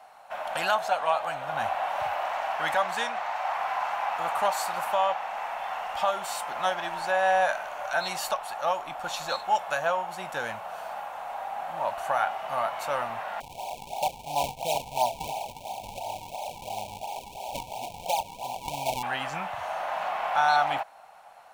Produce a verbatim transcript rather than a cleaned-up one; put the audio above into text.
He loves that right wing, doesn't he? Here he comes in, with a cross to the far post, but nobody was there, and he stops it. Oh, he pushes it up. What the hell was he doing? What a prat. Alright, Turam. Reason. Um, we